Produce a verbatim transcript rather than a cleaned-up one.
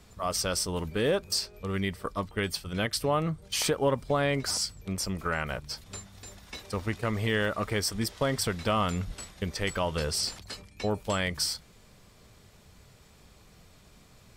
Process a little bit. What do we need for upgrades for the next one? Shitload of planks and some granite. So if we come here, okay, so these planks are done. We can take all this. Four planks.